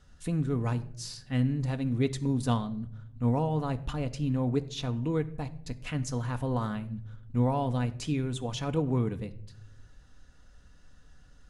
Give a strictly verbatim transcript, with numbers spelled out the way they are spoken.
Finger writes, and having writ moves on, nor all thy piety nor wit shall lure it back to cancel half a line, nor all thy tears wash out a word of it.